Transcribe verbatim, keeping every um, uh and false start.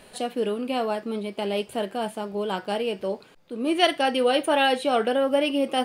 अशा फिरवून घ्यावात म्हणजे त्याला एकसारखा असा गोल आकार येतो। तुम्ही जर का दिवाळी फराळाची ऑर्डर वगैरे घेत